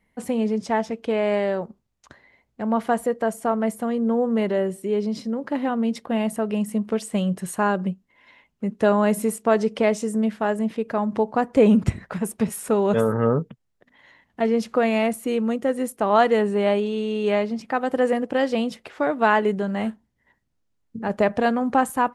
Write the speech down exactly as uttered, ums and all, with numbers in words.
Assim, a gente acha que é, é uma faceta só, mas são inúmeras e a gente nunca realmente conhece alguém cem por cento, sabe? Então, esses podcasts me fazem ficar um pouco atenta com as pessoas. Aham. A gente conhece muitas histórias e aí a gente acaba trazendo pra gente o que for válido, né? Até para não passar